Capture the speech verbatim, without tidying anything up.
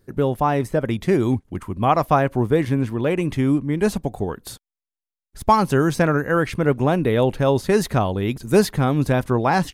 Bill five seventy-two, which would modify provisions relating to municipal courts. Sponsor Senator Eric Schmidt of Glendale tells his colleagues this comes after last